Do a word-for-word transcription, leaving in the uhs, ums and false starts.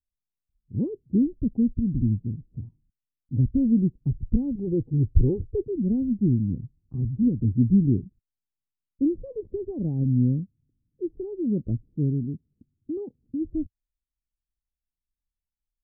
Вот день такой приблизился. Готовились отпраздновать не просто день рождения, а деда юбилей. Решили все заранее и сразу же поссорились. Ну, не совсем.